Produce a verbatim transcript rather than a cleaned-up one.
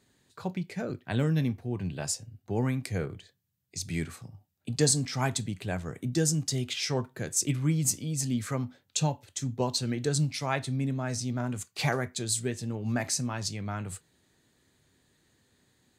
Copy code. I learned an important lesson. Boring code is beautiful. It doesn't try to be clever. It doesn't take shortcuts. It reads easily from top to bottom. It doesn't try to minimize the amount of characters written or maximize the amount of